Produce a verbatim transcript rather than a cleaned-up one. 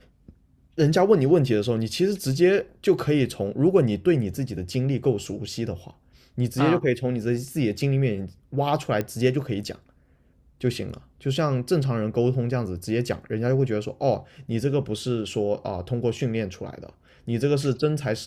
人家问你问题的时候，你其实直接就可以从，如果你对你自己的经历够熟悉的话，你直接就可以从你自己的经历面挖出来，直接就可以讲就行了。就像正常人沟通这样子直接讲，人家就会觉得说，哦，你这个不是说啊、呃通过训练出来的，你这个是真材实